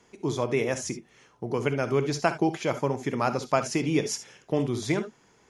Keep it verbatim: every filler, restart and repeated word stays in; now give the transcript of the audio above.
os O D S. O governador destacou que já foram firmadas parcerias com duzentos